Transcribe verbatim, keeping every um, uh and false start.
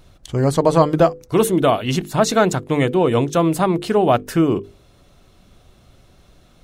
저희가 써봐서 합니다. 그렇습니다. 이십사 시간 작동해도 영 점 삼 킬로와트